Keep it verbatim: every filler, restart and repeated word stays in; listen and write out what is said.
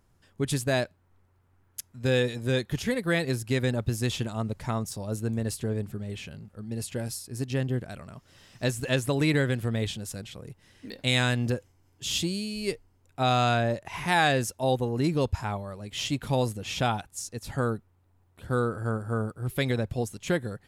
which is that the the Katrina Grant is given a position on the council as the Minister of Information, or Ministress. Is it gendered? I don't know. As as the leader of information, essentially. Yeah. And she uh, has all the legal power. Like, she calls the shots. It's her her her her her finger that pulls the trigger.